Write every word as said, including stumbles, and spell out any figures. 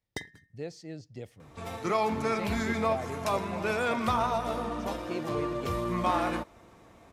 This is different. Droomt er nu nog van de maan, maar